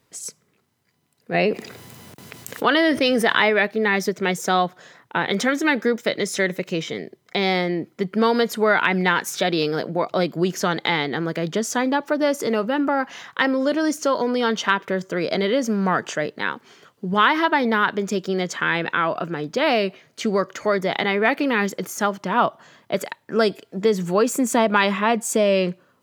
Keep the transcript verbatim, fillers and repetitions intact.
right? One of the things that I recognize with myself uh, in terms of my group fitness certification and the moments where I'm not studying, like like weeks on end, I'm like, I just signed up for this in November. I'm literally still only on chapter three, and it is March right now. Why have I not been taking the time out of my day to work towards it? And I recognize it's self-doubt. It's like this voice inside my head saying,